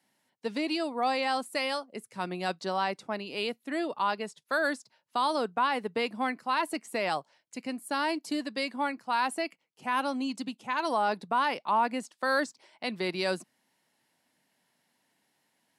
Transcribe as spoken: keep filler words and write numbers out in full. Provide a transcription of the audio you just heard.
The Video Royale sale is coming up July twenty-eighth through August first, followed by the Bighorn Classic sale. To consign to the Bighorn Classic, cattle need to be cataloged by August first, and videos